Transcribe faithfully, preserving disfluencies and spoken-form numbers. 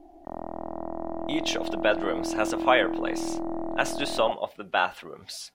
Each of the bedrooms has a fireplace, as do some of the bathrooms.